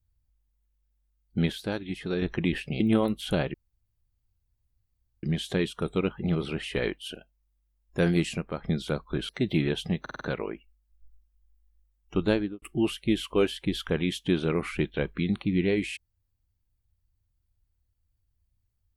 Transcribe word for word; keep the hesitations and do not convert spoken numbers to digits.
Места, где человек лишний, не он царь. Места, из которых не возвращаются. Там вечно пахнет затхлой древесной корой. Туда ведут узкие, скользкие, скалистые, заросшие тропинки, виляющие